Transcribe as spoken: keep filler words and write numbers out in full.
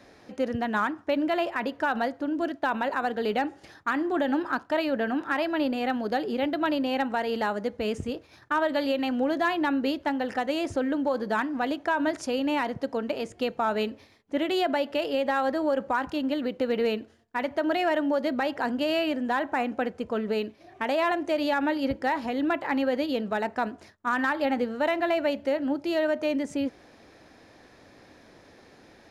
வைத்திருந்த நான் பெண்களை அடிக்காமல் துன்புறுத்தாமல் அவர்களிடம் அன்புடனும் அக்கறையுடனும் அரை மணி நேரம் முதல் இரண்டு மணி நேரம் வரையிலாவது பேசி அவர்கள் என்னை முழுதாய் நம்பி தங்கள் கதையை சொல்லும்போதுதான் வலிக்காமல் செயினை அறுத்து கொண்டு எஸ்கேப் ஆவேன். திருடிய பைக்கை ஏதாவது ஒரு பார்க்கிங்கில் விட்டு விடுவேன். அடுத்த முறை வரும்போது பைக் அங்கேயே இருந்தால் பயன்படுத்தி கொள்வேன். அடையாளம் தெரியாமல் இருக்க ஹெல்மெட் அணிவது என் வழக்கம். ஆனால் எனது விவரங்களை வைத்து நூற்றி எழுபத்தைந்து சி